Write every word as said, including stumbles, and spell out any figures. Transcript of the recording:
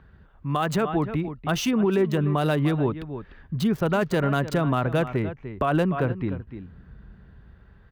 माझ्या पोटी अशी मुले जन्माला येवोत, जी सदाचरणाच्या मार्गाचे पालन करतील.